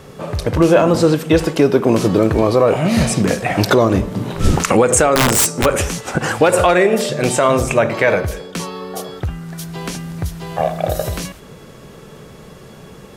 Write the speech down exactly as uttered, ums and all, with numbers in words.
Ik proef anders als de eerste keer dat ik hem nog gedronken was, right? Ah, that's bad. Klaar niet. What sounds, what, what's orange and sounds like a carrot?